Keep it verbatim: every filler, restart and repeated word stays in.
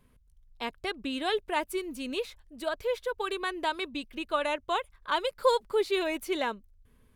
একটা বিরল প্রাচীন জিনিস যথেষ্ট পরিমাণ দামে বিক্রি করার পর আমি খুব খুশি হয়েছিলাম।